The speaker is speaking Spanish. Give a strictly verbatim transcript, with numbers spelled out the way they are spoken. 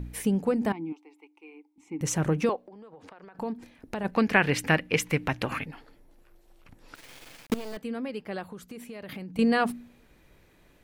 cincuenta años desde que se desarrolló un nuevo fármaco para contrarrestar este patógeno. Y en Latinoamérica, la justicia argentina